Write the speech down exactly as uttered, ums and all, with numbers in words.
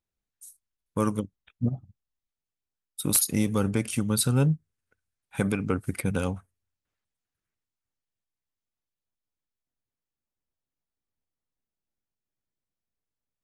برجر. صوص ايه؟ باربيكيو مثلا؟ بحب الباربيكيو انا اوي.